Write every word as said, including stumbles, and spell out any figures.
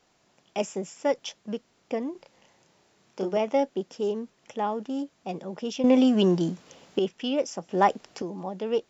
as the surge weakened the weather became cloudy and occasionally windy with periods of light to moderate